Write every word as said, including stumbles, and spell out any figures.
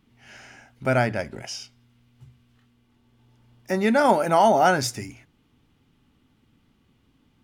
But I digress. And you know, in all honesty,